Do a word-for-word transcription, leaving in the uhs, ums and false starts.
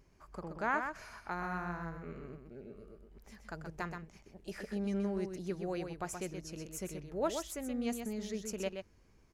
кругах, а, как бы там их именуют, его, его последователи, цаrebожцами местные жители.